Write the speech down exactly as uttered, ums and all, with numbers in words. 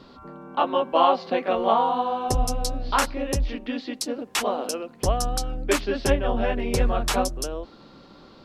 I'm a boss, take a loss. I could introduce you to the plug. Bitch, this ain't no Henny in my cup, lil.